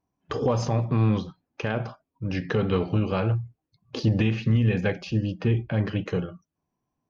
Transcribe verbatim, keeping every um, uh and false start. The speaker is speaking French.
trois cent onze quatre du code rural qui définit les activités agricoles.